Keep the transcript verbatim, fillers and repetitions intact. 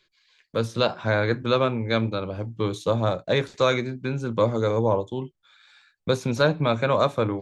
بس لا، حاجات بلبن جامدة، أنا بحب الصراحة أي اختراع جديد بينزل بروح أجربه على طول. بس من ساعة ما كانوا قفلوا